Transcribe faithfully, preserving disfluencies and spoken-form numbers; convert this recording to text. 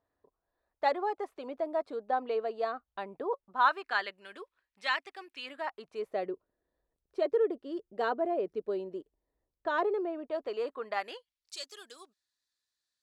తరువాత స్థిమితంగా చూద్దాం లేవయ్యా అంటూ భావి కాలజ్ఞుడు జాతకం తీరుగా ఇచ్చేశాడు. చతురుడికి గాబరా ఎత్తిపోయింది. కారణమేమిటో తెలియకుండానే చతురుడు